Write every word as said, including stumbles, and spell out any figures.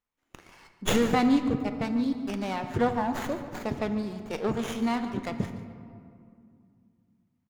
Giovanni Cucapani est né à Florence, sa famille était originaire du Capri.